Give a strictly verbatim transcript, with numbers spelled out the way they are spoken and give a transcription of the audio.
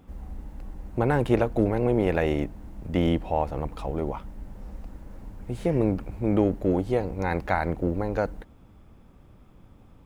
มานั่งคิดแล้วกูแม่งไม่มีอะไรดีพอสำหรับเขาเลยว่ะไอ้เหี้ยมึงมึงดูกูเหี้ยงานการกูแม่งก็